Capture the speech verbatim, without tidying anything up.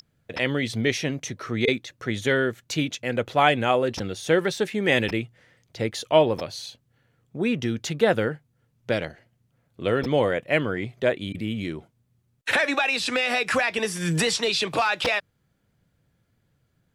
Emory's mission to create, preserve, teach, and apply knowledge in the service of humanity takes all of us. We do together better. Learn more at emory dot e d u. Hey everybody, it's your man Head Crack, and this is the Dish Nation Podcast.